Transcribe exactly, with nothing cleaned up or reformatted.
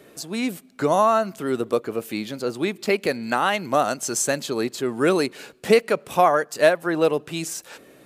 As we've gone through the book of Ephesians, as we've taken nine months essentially to really pick apart every little piece